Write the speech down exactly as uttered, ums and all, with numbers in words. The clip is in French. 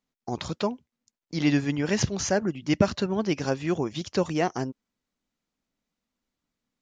Entre-temps, il est devenu responsable du département des gravures au Victoria and